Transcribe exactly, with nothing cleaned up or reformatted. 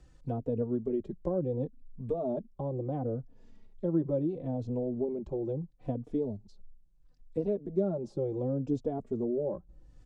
Not that everybody took part in it, but on the matter, everybody, as an old woman told him, had feelings. It had begun, so he learned, just after the war.